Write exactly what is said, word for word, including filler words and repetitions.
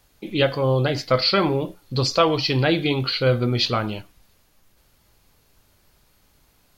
Jako najstarszemu dostało się największe wymyślanie.